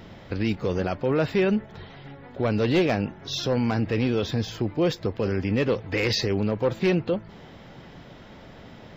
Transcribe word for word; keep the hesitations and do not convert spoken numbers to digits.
rico de la población. Cuando llegan son mantenidos en su puesto por el dinero de ese uno por ciento.